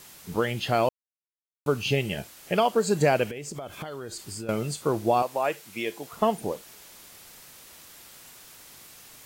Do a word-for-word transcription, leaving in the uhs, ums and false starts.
brainchild of Virginia, and offers a database about high-risk zones for wildlife vehicle conflict.